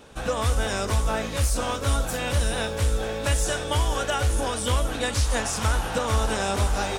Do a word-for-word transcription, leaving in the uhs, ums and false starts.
داره رقیه ساداته مثل مادر بزرگش اسمت داره رقیه